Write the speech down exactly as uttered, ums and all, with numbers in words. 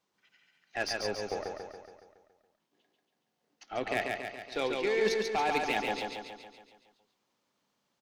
S O four. Okay, so here's five examples.